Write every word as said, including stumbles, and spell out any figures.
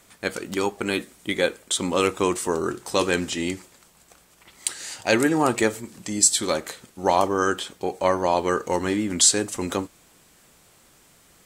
If you open it, you get some other code for Club M G. I really want to give these to like Robert or, or Robert or maybe even Sid from Gum.